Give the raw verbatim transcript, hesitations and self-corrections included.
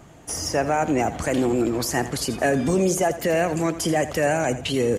Ça va, mais après, non, non, non c'est impossible. Euh, brumisateur, ventilateur, et puis euh,